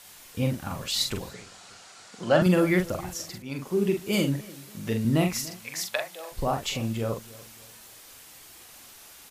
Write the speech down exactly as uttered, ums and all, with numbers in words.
in our story. Let me know your thoughts to be included in the next Expecto Plot Changeo